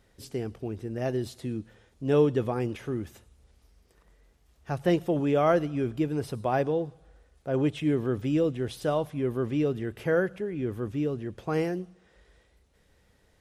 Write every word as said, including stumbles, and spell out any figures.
standpoint, and that is to know divine truth. How thankful we are that you have given us a Bible by which you have revealed yourself, you have revealed your character, you have revealed your plan.